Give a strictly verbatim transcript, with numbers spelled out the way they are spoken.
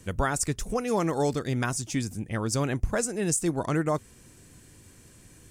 Nebraska, twenty-one or older in Massachusetts and Arizona, and present in a state where underdog